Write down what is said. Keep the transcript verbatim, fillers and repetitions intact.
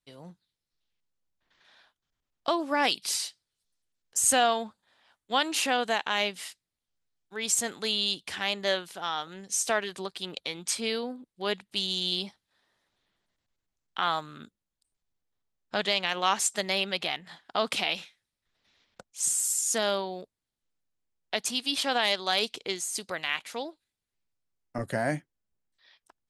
you. Oh, right. So, one show that I've recently kind of um, started looking into would be um oh dang, I lost the name again. Okay. So, a T V show that I like is Supernatural. Okay.